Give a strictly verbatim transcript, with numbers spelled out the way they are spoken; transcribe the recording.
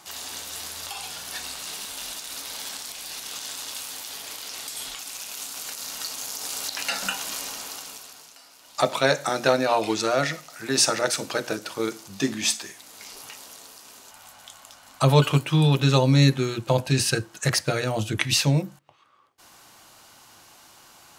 Après un dernier arrosage, les Saint-Jacques sont prêts à être dégustés. À votre tour désormais de tenter cette expérience de cuisson.